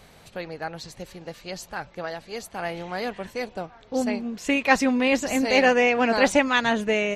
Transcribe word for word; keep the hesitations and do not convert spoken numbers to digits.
Por invitarnos este fin de fiesta, que vaya fiesta la Año Mayor, por cierto. Un, sí. sí, casi un mes entero sí. de, bueno, ah. tres semanas de,